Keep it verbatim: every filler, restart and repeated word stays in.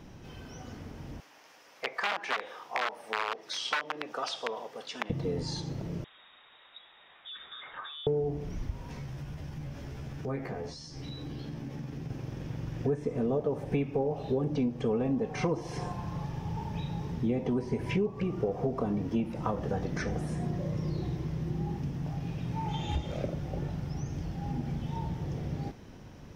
A country of uh, so many gospel opportunities. Workers with a lot of people wanting to learn the truth, yet with a few people who can give out that truth.